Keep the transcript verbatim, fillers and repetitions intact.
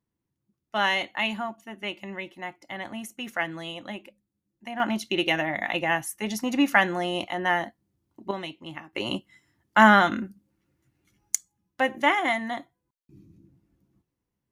But I hope that they can reconnect and at least be friendly. Like, they don't need to be together, I guess. They just need to be friendly, and that will make me happy. Um, but then